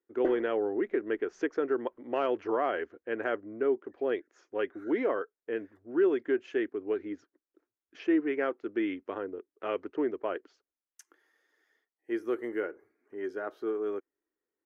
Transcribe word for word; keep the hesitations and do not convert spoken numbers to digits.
goalie now where we could make a six hundred mile drive and have no complaints. Like, we are in really good shape with what he's shaping out to be behind the uh, between the pipes. He's looking good. He is absolutely looking